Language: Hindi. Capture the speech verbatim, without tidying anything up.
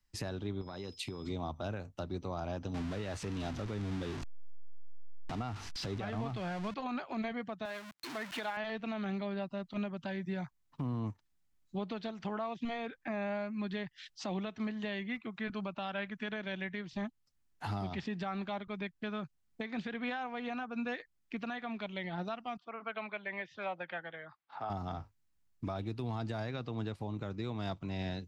सैलरी भी भाई अच्छी होगी वहां पर, तभी तो आ रहा है तो मुंबई, ऐसे नहीं आता कोई मुंबई, है ना? सही कह रहा हूं? वो तो है, वो तो उन्हें उन्हें भी पता है भाई, किराया इतना महंगा हो जाता है, तो उन्हें बता ही दिया। हम्म वो तो चल थोड़ा उसमें आ, मुझे सहूलत मिल जाएगी, क्योंकि तू बता रहा है कि तेरे रिलेटिव्स हैं, हाँ तो किसी जानकार को देख के तो, लेकिन फिर भी यार वही है ना, बंदे कितना ही कम कर लेंगे, हजार पाँच सौ रुपए कम कर लेंगे, इससे ज्यादा क्या करेगा? हाँ हाँ, बाकी तू वहां जाएगा तो मुझे फोन कर दियो, मैं अपने